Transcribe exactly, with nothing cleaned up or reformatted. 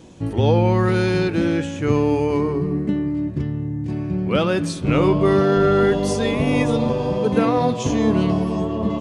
Florida shore. Well, it's snowbird season, but don't shoot 'em.